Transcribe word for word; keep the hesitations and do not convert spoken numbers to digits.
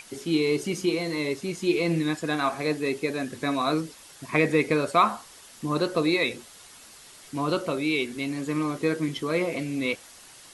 سي سي سي ان سي سي ان مثلا، او حاجات زي كده، انت فاهم قصدي؟ حاجات زي كده صح؟ ما هو ده الطبيعي، ما هو ده الطبيعي، لان زي ما قلت لك من شويه ان